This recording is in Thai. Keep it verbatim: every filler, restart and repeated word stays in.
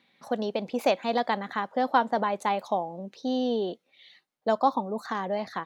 คนนี้เป็นพิเศษให้แล้วกันนะคะ เพื่อความสบายใจของพี่ แล้วก็ของลูกค้าด้วยค่ะ